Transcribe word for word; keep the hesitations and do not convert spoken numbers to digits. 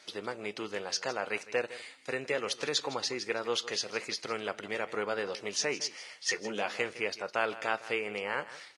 de magnitud en la escala Richter frente a los tres coma seis grados que se registró en la primera prueba de dos mil seis. Según la agencia estatal K C N A,